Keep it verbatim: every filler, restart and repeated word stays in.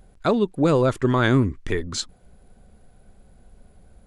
I'll look well after my own pigs.